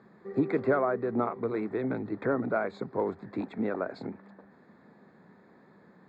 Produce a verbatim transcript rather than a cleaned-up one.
He could tell I did not believe him and determined, I suppose, to teach me a lesson.